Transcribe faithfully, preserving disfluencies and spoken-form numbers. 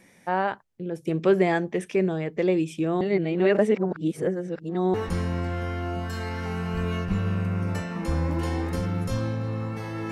Ah, en los tiempos de antes que no había televisión, no hay no había así como guisas, eso, y no.